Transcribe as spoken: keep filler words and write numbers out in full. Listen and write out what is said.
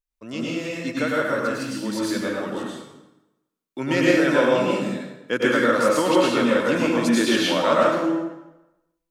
волнение и как обратить его себе на пользу. Умеренное волнение – это как раз то, что необходимо блестящему оратору